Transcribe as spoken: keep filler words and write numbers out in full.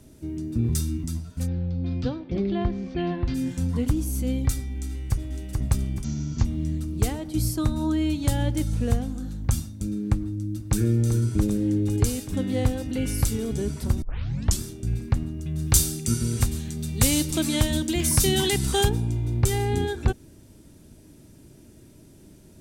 Dans tes classes de lycée, y a du sang et y a des pleurs, des premières blessures de ton, les premières blessures, les premières.